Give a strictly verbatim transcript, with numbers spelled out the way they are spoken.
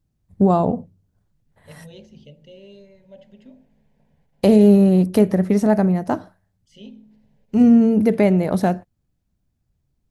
Wow. ¿Es muy exigente Machu Picchu? Eh, ¿qué te refieres a la caminata? ¿Sí? Mm, depende, o sea,